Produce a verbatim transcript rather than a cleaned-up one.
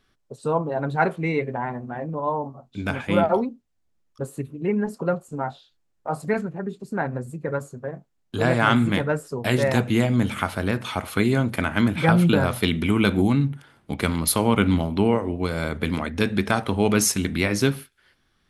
بس هو انا مش عارف ليه يا جدعان، مع انه اه مش ده مشهوره حقيقي. قوي. بس في- ليه الناس كلها ما بتسمعش؟ اصل في ناس ما بتحبش تسمع المزيكا بس، فاهم؟ تقول لا يا لك مزيكا عم، بس اش ده وبتاع. بيعمل حفلات حرفيا، كان عامل حفلة جامده. في البلو لاجون، وكان مصور الموضوع وبالمعدات بتاعته هو بس اللي بيعزف.